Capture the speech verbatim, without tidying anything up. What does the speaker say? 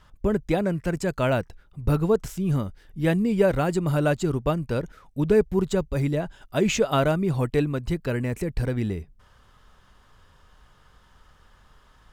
पण त्यानंतरच्या काळात भगवत सिंह यांनी या राजमहालाचे रूपांतर उदयपूरच्या पहिल्या ऐषआरामी हॉटेलमध्ये करण्याचे ठरविले.